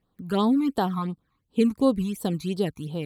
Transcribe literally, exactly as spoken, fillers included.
گاؤں میں تاہم ہند کو بھی سمجھی جاتی ہے۔